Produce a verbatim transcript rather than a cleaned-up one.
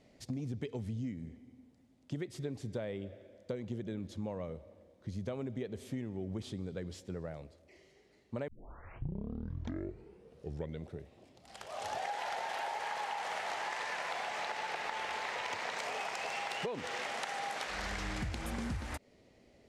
It needs a bit of you. Give it to them today, don't give it to them tomorrow, because you don't want to be at the funeral wishing that they were still around. My name of Run Dem Crew. Boom.